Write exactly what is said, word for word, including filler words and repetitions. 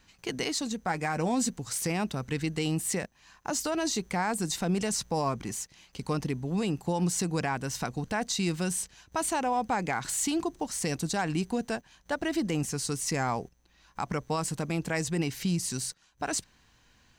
que deixam de pagar onze por cento à Previdência, as donas de casa de famílias pobres, que contribuem como seguradas facultativas, passarão a pagar cinco por cento de alíquota da Previdência Social. A proposta também traz benefícios para as